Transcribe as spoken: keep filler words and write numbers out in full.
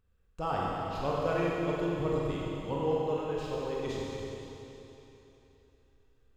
তাই সরকারের পতন ঘটাতে গণ আন্দোলনের সময় এসেছে।